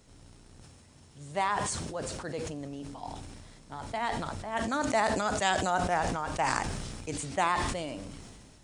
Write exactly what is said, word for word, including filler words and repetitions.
That's what's predicting the meatball. Not that, not that, not that, not that, not that, not that. It's that thing.